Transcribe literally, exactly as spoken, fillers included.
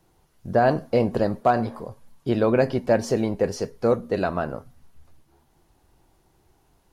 Dan entra en pánico y logra quitarse el interceptor de la mano.